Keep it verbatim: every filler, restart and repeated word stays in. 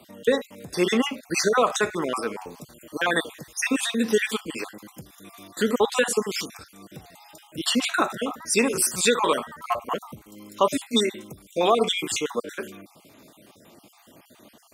Ve telini dışarı atacak bir malzeme oldu. Yani senin üzerinde teli tutmayacak. Çünkü o tel sana ışıktır. İkinci katman seni ısıtacak olan katman. Hafif bir polar gibi bir şey olabilir.